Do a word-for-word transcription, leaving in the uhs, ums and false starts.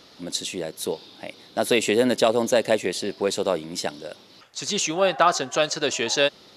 我们持续来做。哎，那所以学生的交通在开学是不会受到影响的。实际询问搭乘专车的学生。